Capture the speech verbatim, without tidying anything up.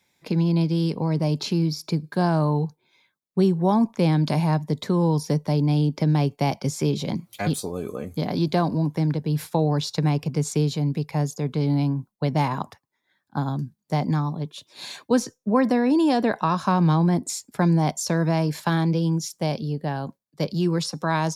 community or they choose to go, we want them to have the tools that they need to make that decision. Absolutely. You, yeah, you don't want them to be forced to make a decision because they're doing without um, that knowledge. Was were there any other aha moments from that survey findings that you go that you were surprised